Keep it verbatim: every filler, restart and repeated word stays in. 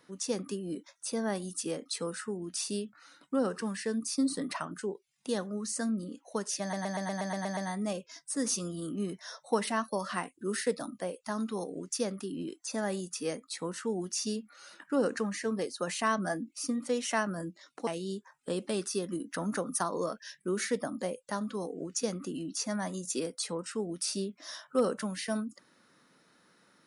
无间地狱，千万亿劫，求出无期。若有众生侵损常住，玷污僧尼，或前来来来来来来来来内自行淫欲，或杀或害，如是等辈，当堕无间地狱，千万亿劫，求出无期。若有众生伪作沙门，心非沙门，破白衣，违背戒律，种种造恶，如是等辈，当堕无间地狱，千万亿劫，求出无期。若有众生